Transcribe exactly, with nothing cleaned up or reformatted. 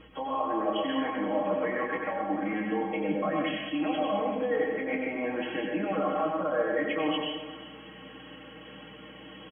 todas las relaciones de los papeles que están ocurriendo en el país. Y no solamente en, en el sentido de la falta de derechos